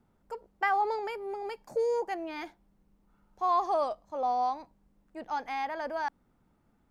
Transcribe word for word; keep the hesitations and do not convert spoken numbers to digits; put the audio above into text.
ก็แปลว่ามึงไม่มึงไม่คู่กันไงพอเหอะขอร้องหยุดอ่อนแอได้แล้วด้วย